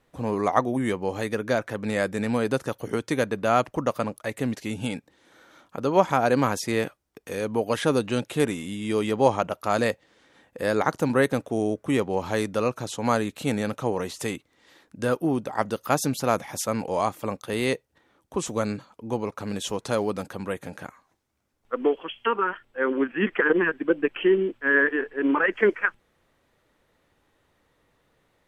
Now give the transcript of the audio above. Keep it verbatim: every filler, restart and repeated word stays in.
kunuu lacag ugu yaboohay gargaarka bini'aadanimo ee dadka qaxootiga Dadaab ku dhaqan ay ka midka yihiin. haddaba waxaa arrimahaasi booqashada John Kerry iyo yabooha dhaqaale ee lacagta Mareykanku ku yaboohay dalalka Soomaaliya Kenya ka wareystay Daawud Cabdiqaasim Salaad Xasan oo ah falanqeeye ku sugan gobolka Minnesota ee waddanka Mareykanka. booqashada wasiirka arrimaha dibadda Kenya ee Mareykanka